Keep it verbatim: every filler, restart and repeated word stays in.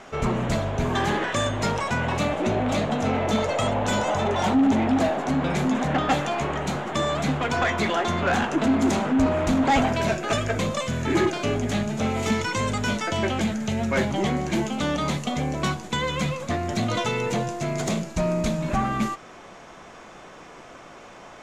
Looks like he likes that. Thanks. Thank you.